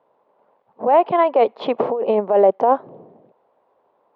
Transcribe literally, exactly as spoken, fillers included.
Where can I get cheap food in Valletta?